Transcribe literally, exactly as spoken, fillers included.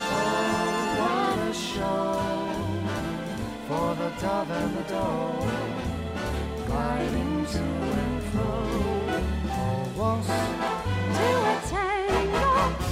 Oh, what a show for the dove and the doe, gliding to and fro, or waltz to a tango.